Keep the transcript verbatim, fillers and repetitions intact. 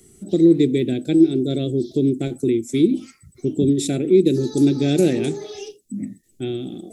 perlu dibedakan antara hukum taklifi, hukum syar'i dan hukum negara ya. Uh,